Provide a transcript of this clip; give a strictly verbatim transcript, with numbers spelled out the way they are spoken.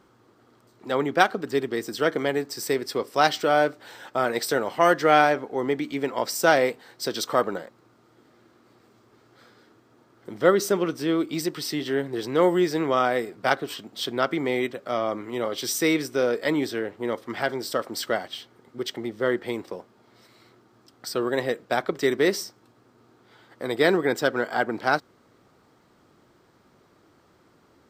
Now, when you back up a database, it's recommended to save it to a flash drive, uh, an external hard drive, or maybe even off-site, such as Carbonite. Very simple to do, easy procedure. There's no reason why backup should, should not be made. Um, you know, it just saves the end user, you know, from having to start from scratch, which can be very painful. So we're going to hit backup database, and again, we're going to type in our admin password.